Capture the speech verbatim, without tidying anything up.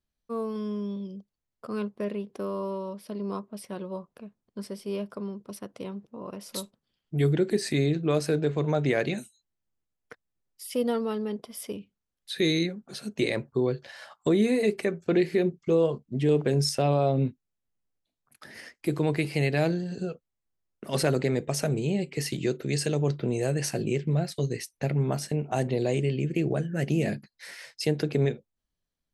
Con, con el perrito salimos a pasear al bosque. No sé si es como un pasatiempo o eso. Yo creo que sí, lo haces de forma diaria. Sí, normalmente sí. Sí, pasa tiempo igual. Oye, es que, por ejemplo, yo pensaba que como que en general, o sea, lo que me pasa a mí es que si yo tuviese la oportunidad de salir más o de estar más en, en el aire libre, igual lo haría. Siento que me,